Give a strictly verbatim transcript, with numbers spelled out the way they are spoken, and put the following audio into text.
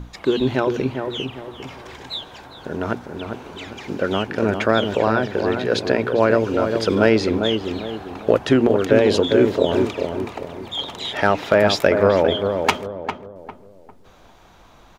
It's good and healthy. healthy, healthy. They're not, they're not, they're not going to try to fly because they just ain't quite old enough. It's amazing what two more days will do for them, how fast they grow.